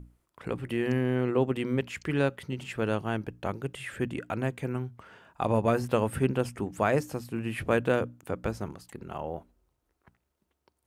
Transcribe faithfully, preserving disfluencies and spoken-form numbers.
Lobe die, lobe die Mitspieler, knie dich weiter rein, bedanke dich für die Anerkennung, aber weise darauf hin, dass du weißt, dass du dich weiter verbessern musst. Genau.